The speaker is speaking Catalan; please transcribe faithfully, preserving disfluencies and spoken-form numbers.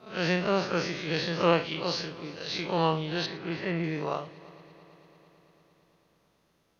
Nosotros sí que se nos aquí, o circuito, así como a mí, el circuito individual.